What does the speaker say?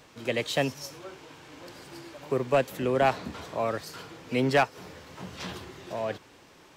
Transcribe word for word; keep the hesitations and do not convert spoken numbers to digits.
Collection, कुर्बत, flora और Ninja. और